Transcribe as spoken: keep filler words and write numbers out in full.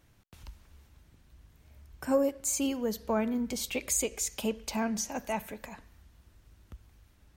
Coetzee was born in District Six, Cape Town, South Africa.